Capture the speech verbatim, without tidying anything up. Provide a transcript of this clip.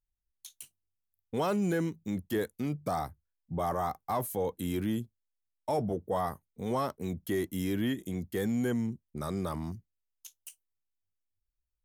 Nwanne m nke nta gbara afọ iri, ọ bụkwa nwa nke iri nke nne m na nna m.